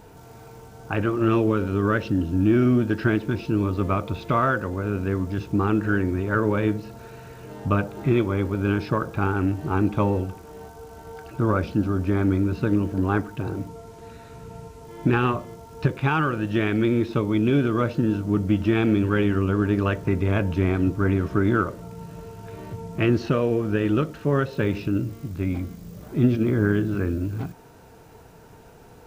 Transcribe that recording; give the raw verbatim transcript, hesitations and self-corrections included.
I don't know whether the Russians knew the transmission was about to start or whether they were just monitoring the airwaves. But anyway, within a short time, I'm told, the Russians were jamming the signal from Lampertheim. Now, to counter the jamming, so we knew the Russians would be jamming Radio Liberty like they had jammed Radio Free Europe. And so they looked for a station, the engineers and